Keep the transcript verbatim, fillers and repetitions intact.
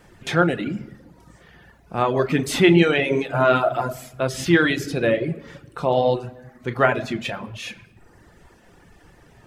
Eternity. Uh, we're continuing uh, a, a series today called the Gratitude Challenge.